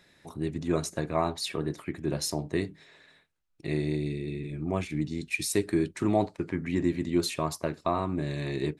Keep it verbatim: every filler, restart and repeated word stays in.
des vidéos Instagram sur des trucs de la santé. Et moi, je lui dis, tu sais que tout le monde peut publier des vidéos sur Instagram et, et